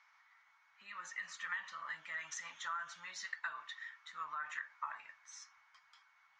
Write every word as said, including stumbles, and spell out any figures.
He was instrumental in getting Saint John's music out to a larger audience.